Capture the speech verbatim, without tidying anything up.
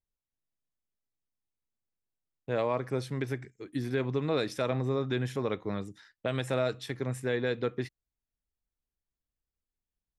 Ya o arkadaşım bir tık üzülüyor bu durumda da işte aramızda da dönüşlü olarak kullanırız. Ben mesela Çakır'ın silahıyla dört beş